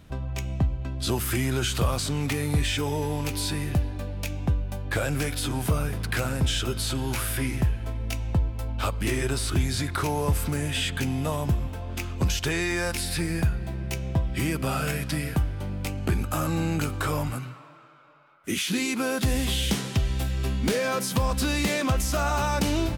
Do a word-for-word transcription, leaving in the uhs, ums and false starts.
So viele Straßen ging ich ohne Ziel, kein Weg zu weit, kein Schritt zu viel. Hab jedes Risiko auf mich genommen und steh jetzt hier, hier bei dir, bin angekommen. Ich liebe dich, mehr als Worte jemals sagen.